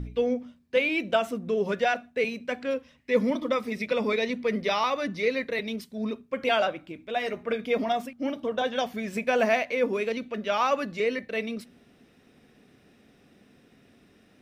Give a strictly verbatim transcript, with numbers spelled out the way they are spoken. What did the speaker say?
ਤੋਂ तेई दस दो हज़ार तेई तक ते हुण तुहाडा फिजिकल होएगा जी Punjab jail training school Patiala विखे। पहला ये रोपड़ विखे होना सी, हुण तुहाडा जिहड़ा फिजिकल है ये होएगा जी पंजाब जेल ट्रेनिंग